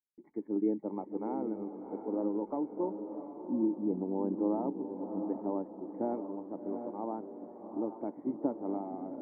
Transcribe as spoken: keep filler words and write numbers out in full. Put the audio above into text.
que es el Día Internacional en recuerda el Holocausto, y, y en un momento dado pues hemos empezado a escuchar cómo se apelotonaban los taxistas a la